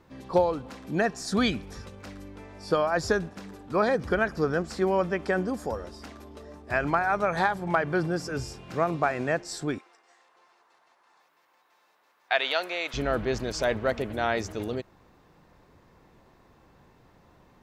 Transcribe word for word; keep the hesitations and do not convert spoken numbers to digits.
called NetSuite. So I said, go ahead, connect with them, see what they can do for us. And my other half of my business is run by NetSuite. At a young age in our business, I'd recognized the limit